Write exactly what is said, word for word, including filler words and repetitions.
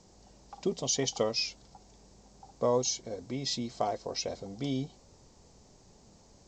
two transistors, both uh, B C five four seven B,